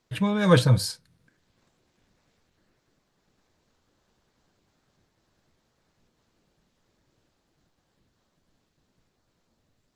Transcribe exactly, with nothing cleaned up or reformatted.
Kim olmaya başlamışsın?